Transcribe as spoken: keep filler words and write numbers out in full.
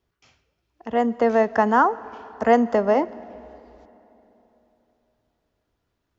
рен тв канал рен тв